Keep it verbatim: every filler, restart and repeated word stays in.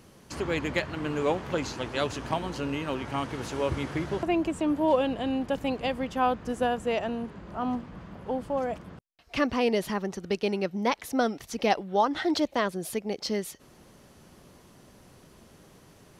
It's the way they're getting them in their own places, like the House of Commons, and you know, you can't give it to ordinary people. I think it's important, and I think every child deserves it, and I'm all for it. Campaigners have until the beginning of next month to get one hundred thousand signatures.